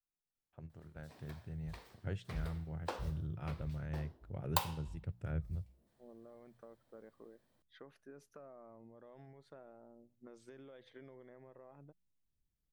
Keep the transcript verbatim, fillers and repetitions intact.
الحمد لله. انت ايه الدنيا؟ وحشني يا عم، وحشني القعدة معاك وقعدة المزيكا بتاعتنا. والله وانت اكتر يا اخويا. شفت يا اسطى مروان موسى نزل له عشرين اغنية مرة واحدة.